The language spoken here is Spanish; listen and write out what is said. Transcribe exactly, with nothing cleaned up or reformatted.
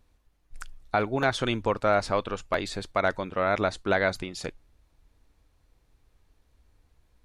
Algunas son importadas a otros países para controlar las plagas de insectos.